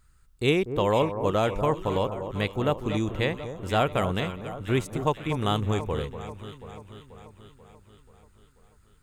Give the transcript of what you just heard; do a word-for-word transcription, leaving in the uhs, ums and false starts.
এই তৰল পদাৰ্থৰ ফলত মেকুলা ফুলি উঠে, যাৰ কাৰণে দৃষ্টিশক্তি ম্লান হৈ পৰে।